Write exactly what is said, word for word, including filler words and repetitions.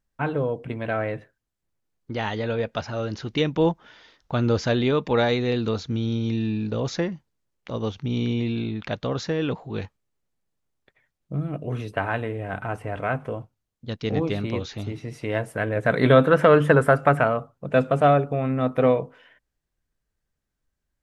Aló, primera vez. Ya, ya lo había pasado en su tiempo, cuando salió por ahí del dos mil doce o dos mil catorce, lo jugué. Mm, uy, dale, a- hace rato. Ya tiene Uy, tiempo, sí, sí. sí, sí, sí, haz- dale, hace- ¿Y los otros Saúl se los has pasado? ¿O te has pasado algún otro?